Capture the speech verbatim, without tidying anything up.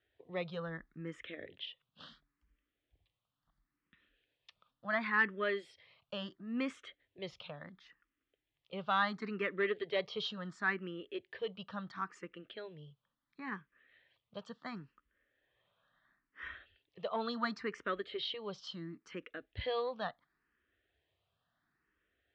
regular miscarriage. What I had was a missed miscarriage. If I didn't get rid of the dead tissue inside me, it could become toxic and kill me. Yeah, that's a thing. The only way to expel the tissue was to take a pill that